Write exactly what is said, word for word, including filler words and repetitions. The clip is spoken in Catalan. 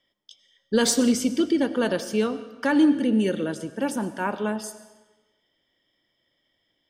La sol·licitud i declaració cal imprimir-les i presentar-les